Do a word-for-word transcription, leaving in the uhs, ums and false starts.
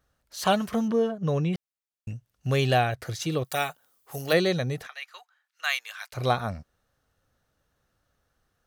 सानफ्रोमबो न'नि सोरगिदिं मैला थोरसि-लथा हुंलायलायनानै थानायखौ नायनो हाथारला आं।